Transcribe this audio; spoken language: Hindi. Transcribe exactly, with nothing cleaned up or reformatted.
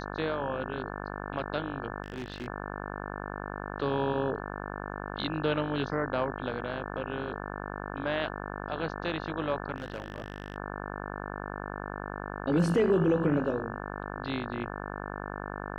अगस्त्य और मतंग ऋषि। तो इन दोनों में मुझे थोड़ा डाउट लग रहा है, पर मैं अगस्त्य ऋषि को लॉक करना चाहूंगा। अगस्त्य को ब्लॉक करना चाहोगे? जी जी।